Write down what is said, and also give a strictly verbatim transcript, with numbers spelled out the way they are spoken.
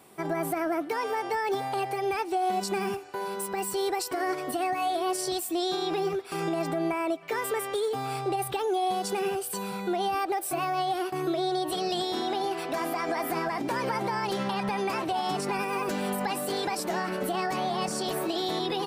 Глаза, ладонь, ладони, это навечно. Спасибо, что делаешь счастливым. Между нами космос и бесконечность. Мы одно целое, мы неделимы. Глаза, глаза, ладонь, ладони, это навечно. Спасибо, что делаешь счастливым.